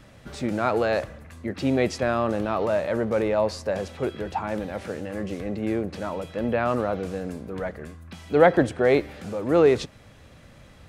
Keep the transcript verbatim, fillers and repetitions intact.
To not let your teammates down and not let everybody else that has put their time and effort and energy into you, and to not let them down rather than the record. The record's great, but really it's